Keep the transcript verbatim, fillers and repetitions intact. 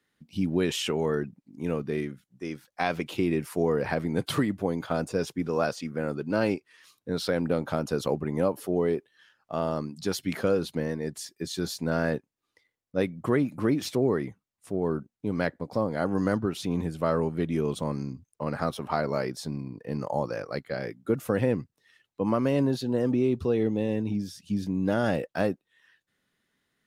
he wished, or you know, they've they've advocated for having the three point contest be the last event of the night and the slam dunk contest opening up for it. Um, just because, man, it's it's just not like great great story for you know Mac McClung. I remember seeing his viral videos on on House of Highlights and and all that. Like, I, good for him. But my man is an N B A player, man. He's he's not. I